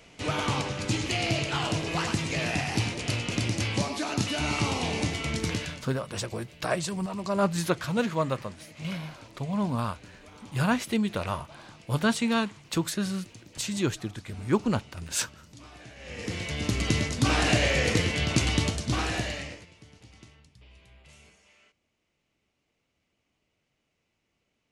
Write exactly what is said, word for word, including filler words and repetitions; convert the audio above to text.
それで私はこれ大丈夫なのかなと実はかなり不安だったんです、えー、ところがやらしてみたら私が直接指示をしている時も良くなったんです。